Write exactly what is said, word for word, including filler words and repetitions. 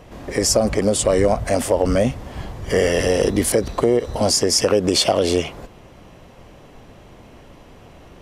et sans que nous soyons informés euh, du fait qu'on se serait déchargé.